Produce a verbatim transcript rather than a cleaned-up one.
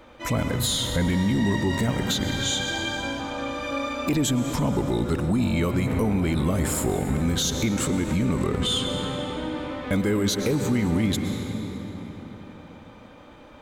planets, and innumerable galaxies. It is improbable that we are the only life form in this infinite universe, and there is every reason